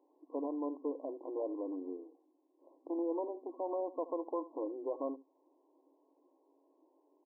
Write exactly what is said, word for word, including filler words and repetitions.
প্রধানমন্ত্রী Anthony Albanese. তিনি এমন একটি সময়ে সফর করছেন যখন